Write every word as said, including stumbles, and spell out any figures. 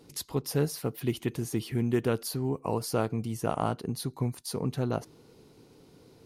Im Gerichtsprozess verpflichtete sich Hynde dazu, Aussagen dieser Art in Zukunft zu unterlassen.